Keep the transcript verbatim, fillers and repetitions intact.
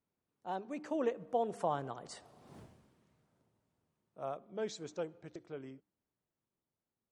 Um, we call it bonfire night. Uh, most of us don't particularly